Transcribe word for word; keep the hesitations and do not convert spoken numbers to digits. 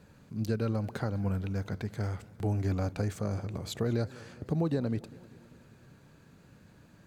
Mjadala mkali unaendelea katika bunge la taifa la Australia pamoja na mita